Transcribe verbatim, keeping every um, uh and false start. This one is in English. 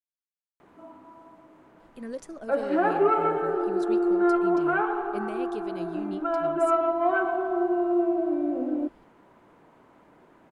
In a little over a year, however, he was recalled to India, and there given a unique task.